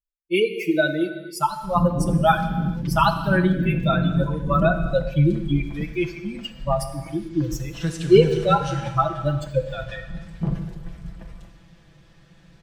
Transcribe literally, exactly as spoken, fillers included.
एक शिलालेख सातवाहन सम्राट सातकर्णी के कारीगरों द्वारा दक्षिणी गेटवे के शीर्ष वास्तुशिल्प में से एक का उपहार दर्ज करता है।